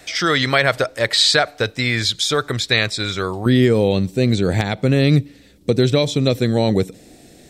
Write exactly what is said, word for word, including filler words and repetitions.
It's true, you might have to accept that these circumstances are real and things are happening, but there's also nothing wrong with